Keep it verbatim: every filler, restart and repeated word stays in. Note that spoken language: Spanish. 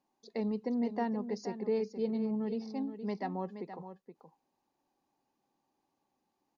emiten metano que se cree tienen un origen metamórfico.